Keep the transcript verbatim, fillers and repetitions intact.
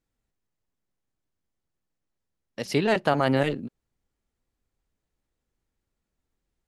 Decirle el tamaño del...